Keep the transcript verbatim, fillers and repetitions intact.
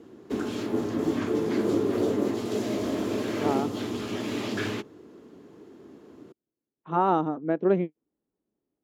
हाँ। हाँ, हाँ, मैं थोड़ा हि